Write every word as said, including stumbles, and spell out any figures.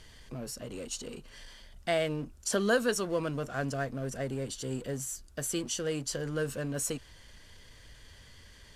undiagnosed A D H D. And to live as a woman with undiagnosed A D H D is essentially to live in a